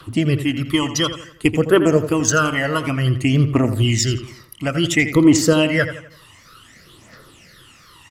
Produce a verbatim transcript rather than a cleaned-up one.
centimetri di pioggia che potrebbero causare allagamenti improvvisi. La vice commissaria